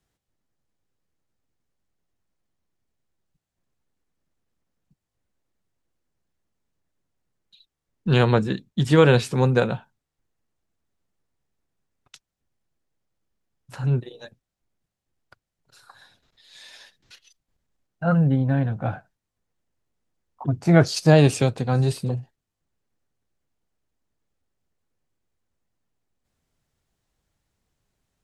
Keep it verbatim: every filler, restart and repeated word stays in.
いや、マジ、意地悪な質問だよな。なんでいない、なんでいないのか。こっちが聞きたいですよって感じですね。